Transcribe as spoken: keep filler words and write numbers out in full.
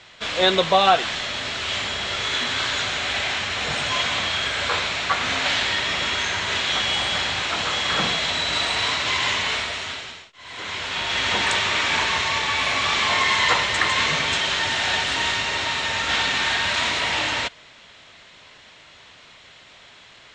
and the body.